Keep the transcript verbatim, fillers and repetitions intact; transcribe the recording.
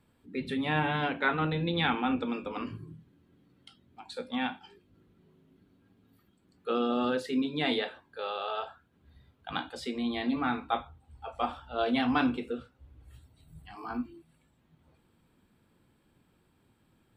Picunya Canon ini nyaman teman-teman, maksudnya ke sininya ya, ke kena ke sininya ini mantap, apa e, nyaman gitu, nyaman.